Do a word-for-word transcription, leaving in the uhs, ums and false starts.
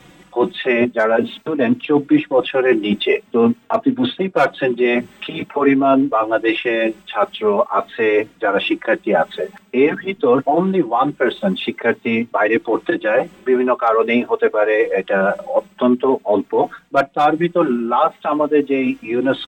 হচ্ছে যারা স্টুডেন্ট চব্বিশ বছরের নিচে। তো আপনি বুঝতেই পারছেন যে কি পরিমাণ বাংলাদেশের ছাত্র আছে, যারা শিক্ষার্থী আছে। এর ভিতর অনলি ওয়ান পার্সেন্ট শিক্ষার্থী বাইরে পড়তে যায়, বিভিন্ন কারণেই হতে পারে, এটা অত্যন্ত অল্প। বাট তার ভিতর লাস্ট আমাদের যে ইউনেস্কো